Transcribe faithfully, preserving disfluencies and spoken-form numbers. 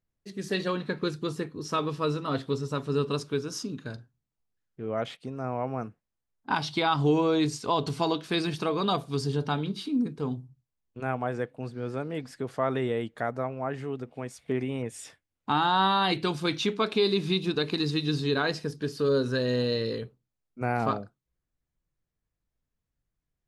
Acho que seja a única coisa que você sabe fazer, não. Acho que você sabe fazer outras coisas sim, cara. Eu acho que não, ó, mano. Acho que arroz. Ó, tu falou que fez um estrogonofe, você já tá mentindo, então. Não, mas é com os meus amigos que eu falei, aí cada um ajuda com a experiência. Ah, então foi tipo aquele vídeo, daqueles vídeos virais que as pessoas é. Não, fa-